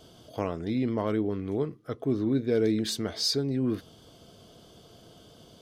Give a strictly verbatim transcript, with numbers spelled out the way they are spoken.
Meqqṛen yimeɣriwen-nwen akked wid ara yesmeḥsen i udfel.